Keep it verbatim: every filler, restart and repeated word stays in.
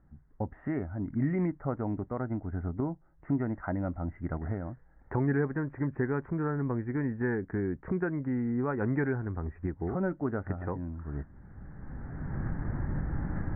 없이 한 일, 이 미터 정도 떨어진 곳에서도 충전이 가능한 방식이라고 해요. 정리를 해보자면 지금 제가 충전하는 방식은 이제 그 충전기와 연결을 하는 방식이고 선을 꽂아서 그쵸? 하는 거겠죠.